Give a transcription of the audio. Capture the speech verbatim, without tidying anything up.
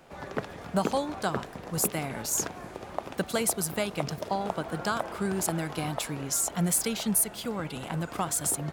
The whole dock was theirs. The place was vacant of all but the dock crews and their gantries, and the station's security and the processing